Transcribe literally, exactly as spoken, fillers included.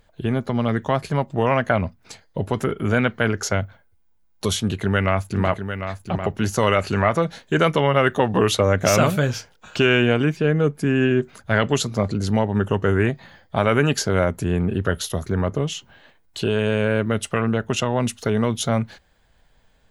Είναι το μοναδικό άθλημα που μπορώ να κάνω. Οπότε δεν επέλεξα το συγκεκριμένο άθλημα, συγκεκριμένο άθλημα από πληθώρα αθλημάτων. Ήταν το μοναδικό που μπορούσα να κάνω. Σαφές. Και η αλήθεια είναι ότι αγαπούσα τον αθλητισμό από μικρό παιδί, αλλά δεν ήξερα την ύπαρξη του αθλήματος. Και με τους παραλυμπιακούς αγώνες που θα γινόντουσαν